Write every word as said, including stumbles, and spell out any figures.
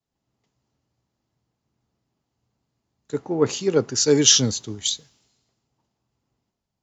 какого хера ты совершенствуешься